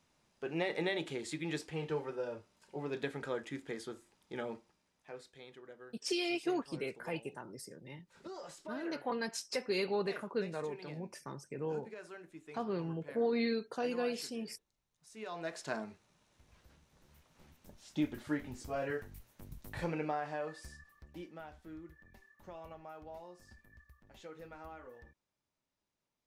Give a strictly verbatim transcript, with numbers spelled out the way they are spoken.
But in, in any case, you can just paint over the over the different colored toothpaste with, you know, house paint or whatever. 一英表記で書いてたんですよね。なんでこんなちっちゃく英語で書くんだろうと思ってたんですけど、多分もうこういう海外進出。See y'all next time. Stupid freaking spider coming to my house, eat my food, crawling on my walls. I showed him how I roll.